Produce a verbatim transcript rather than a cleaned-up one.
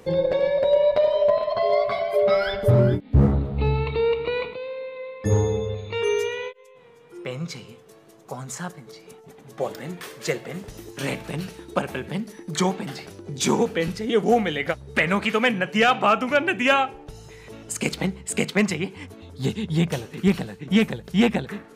Pen चाहिए? कौन सा पेन चाहिए? Ball pen, gel pen, red pen, purple pen, जो पेन चाहिए, जो पेन चाहिए वो मिलेगा। पेनों की तो मैं नदियां बहा दूंगा, नदियां। स्केच पेन, स्केच पेन चाहिए? ये ये कलर, ये कलर, ये कलर, ये कलर।